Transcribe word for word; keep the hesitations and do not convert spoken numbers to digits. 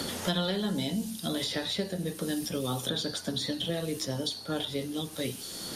Paral·lelament, a la xarxa també podem trobar altres extensions realitzades per gent del país.